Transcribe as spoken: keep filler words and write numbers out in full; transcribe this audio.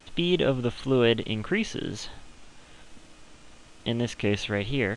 speed of the fluid increases, in this case right here,